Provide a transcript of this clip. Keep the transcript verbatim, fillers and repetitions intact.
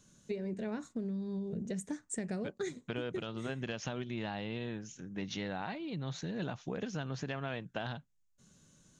Fui a mi trabajo, no, ya está, se acabó. Pe- Pero de pronto tendrías habilidades de Jedi, no sé, de la fuerza, no sería una ventaja.